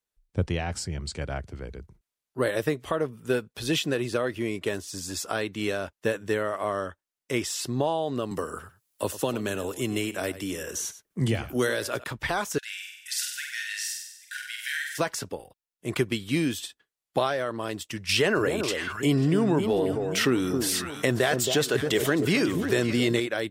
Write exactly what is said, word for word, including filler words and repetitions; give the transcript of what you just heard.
that the axioms get activated. Right. I think part of the position that he's arguing against is this idea that there are a small number of fundamental innate ideas. Yeah. Whereas a capacity is something that is, could be very flexible and could be used by our minds to generate, generate innumerable, innumerable truths. truths. And that's and just a different view than the innate idea